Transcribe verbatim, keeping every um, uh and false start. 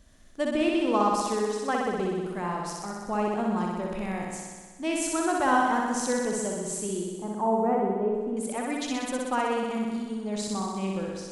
The baby lobsters, like the baby crabs, are quite unlike their parents. They swim about at the surface of the sea, and already they seize every chance of fighting and eating their small neighbors.